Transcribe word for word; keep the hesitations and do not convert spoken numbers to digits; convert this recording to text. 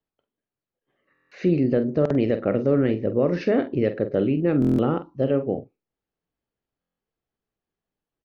Fill d'Antoni de Cardona i de Borja i de Catalina Milà d'Aragó.